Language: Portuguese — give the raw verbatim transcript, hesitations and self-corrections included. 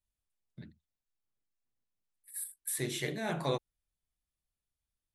Você chega a colocar.